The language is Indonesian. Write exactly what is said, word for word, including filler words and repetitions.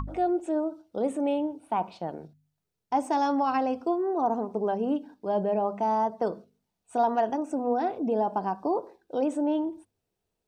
Welcome to listening section. Assalamualaikum warahmatullahi wabarakatuh. Selamat datang semua di lapak aku listening